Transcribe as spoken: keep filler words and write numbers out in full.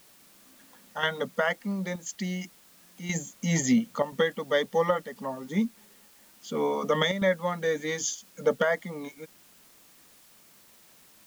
and packing density is easy compared to bipolar technology. So the main advantage is the packing